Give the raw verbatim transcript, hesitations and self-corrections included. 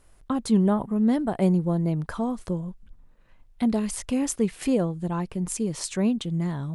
I do not remember anyone named Calthorpe, and I scarcely feel that I can see a stranger now.